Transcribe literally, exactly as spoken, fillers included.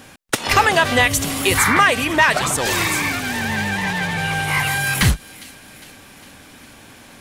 Coming up next, it's Mighty Magiswords.